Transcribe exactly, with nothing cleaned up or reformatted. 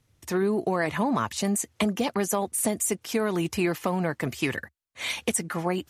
through or at home options, and get results sent securely to your phone or computer. It's a great